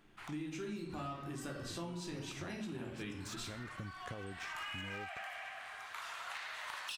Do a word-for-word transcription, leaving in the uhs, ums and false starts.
The intriguing part is that the song seems strangely upbeat. Strength and courage, nerve.